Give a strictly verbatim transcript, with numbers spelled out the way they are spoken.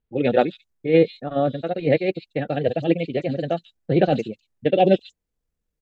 भूल गया अभी कि अ, जनता का तो ये है कि कुछ कहना कहा नहीं जाता हाँ, लेकिन एक चीज है कि हमेशा जनता सही का साथ देती है। जब तक आपने